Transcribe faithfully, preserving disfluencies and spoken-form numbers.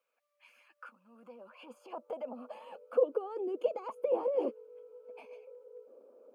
この腕をへし折ってでもここを抜け出してやる。